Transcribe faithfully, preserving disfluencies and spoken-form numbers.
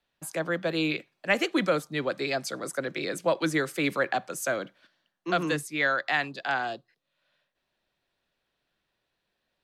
ask everybody, and I think we both knew what the answer was going to be, is what was your favorite episode mm-hmm. of this year? And uh,